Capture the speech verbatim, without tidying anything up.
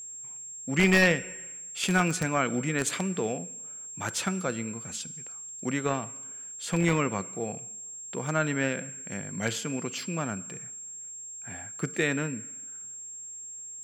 우리네 신앙생활, 우리네 삶도 마찬가지인 것 같습니다. 우리가 성령을 받고 또 하나님의 말씀으로 충만한 때, 그때에는